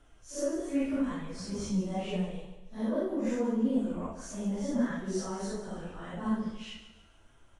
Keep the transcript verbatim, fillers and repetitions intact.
So the three companions continued their journey, and when they were drawing near the rocks, they met a man whose eyes were covered by a bandage.